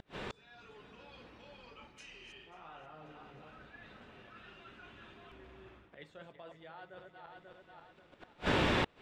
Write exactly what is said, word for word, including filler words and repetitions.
É isso aí, rapaziada.